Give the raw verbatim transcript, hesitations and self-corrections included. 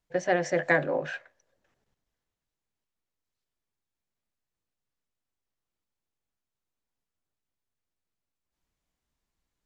Empezar a hacer calor.